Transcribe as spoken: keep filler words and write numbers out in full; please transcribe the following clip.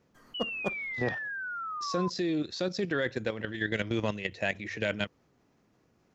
Yeah. Sun Tzu, Sun Tzu directed that whenever you're going to move on the attack, you should add number